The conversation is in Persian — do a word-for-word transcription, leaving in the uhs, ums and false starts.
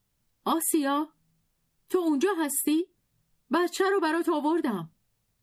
آسیا، تو اونجا هستی؟ بچه رو برات آوردم.